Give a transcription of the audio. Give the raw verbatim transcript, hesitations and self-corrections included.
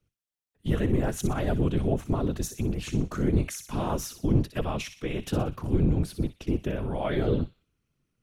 Jeremias Meyer wurde Hofmaler des englischen Königspaars und er war später Gründungsmitglied der Royal